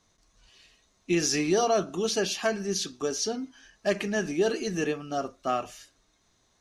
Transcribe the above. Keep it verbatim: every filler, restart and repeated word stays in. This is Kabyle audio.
Izeyyeṛ aggus acḥal d iseggasen akken ad yerr idrimen ar ṭṭerf.